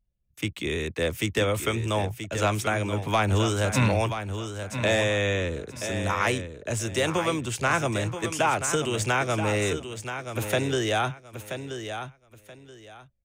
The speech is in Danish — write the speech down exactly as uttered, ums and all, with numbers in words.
fik, øh, da, fik, da jeg var femten år. Fik, altså ham snakker med på vejen herud her til morgen. Øh, så nej, altså det er an på, hvem du snakker med. Det er klart, sidder du og snakker med, hvad fanden ved jeg? Hvad fanden ved jeg? Hvad fanden ved jeg?